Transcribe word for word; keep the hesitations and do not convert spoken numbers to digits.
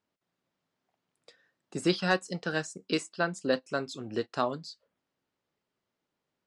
Die Sicherheitsinteressen Estlands, Lettlands und Litauens?